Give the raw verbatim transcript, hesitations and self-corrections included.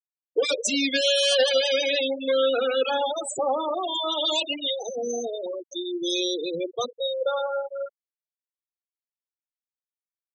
जीवे मेरा सारिया जीवे बंदा